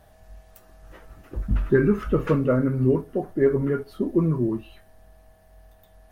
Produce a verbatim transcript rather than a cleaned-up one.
Der Lüfter von deinem Notebook wäre mir zu unruhig.